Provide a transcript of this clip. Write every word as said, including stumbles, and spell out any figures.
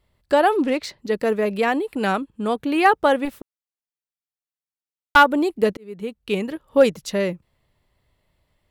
करम वृक्ष, जकर वैज्ञानिक नाम नोक्लिया परवीफोरा अछि, पाबनिक गतिविधिक केन्द्र होइत छै।